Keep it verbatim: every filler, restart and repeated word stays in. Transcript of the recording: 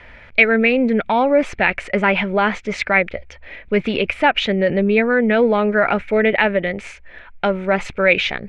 It remained in all respects as I have last described it, with the exception that the mirror no longer afforded evidence of respiration.